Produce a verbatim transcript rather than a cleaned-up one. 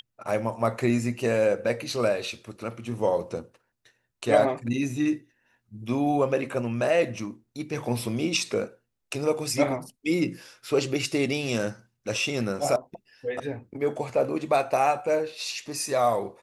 Aí uma, uma crise que é backslash, pro Trump de volta, que é a Aham, crise do americano médio hiperconsumista que não vai conseguir aham, consumir suas besteirinhas da China, sabe? aham. Pois é. Meu cortador de batata especial.